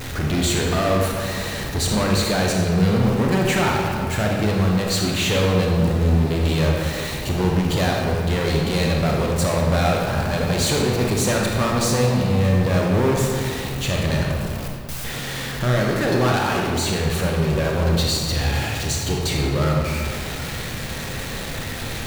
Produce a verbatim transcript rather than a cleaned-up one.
producer of The Smartest Guys in the Room. We're going to try. We'll try to get him on next week's show and then maybe uh, give a little recap with Gary again about what it's all about. I, I certainly think it sounds promising and uh, worth checking out. All right, we've got a lot of items here in front of me that I want to just uh, just get to. Um,